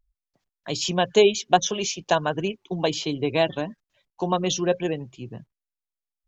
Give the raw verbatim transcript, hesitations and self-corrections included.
Així mateix, va sol·licitar a Madrid un vaixell de guerra com a mesura preventiva.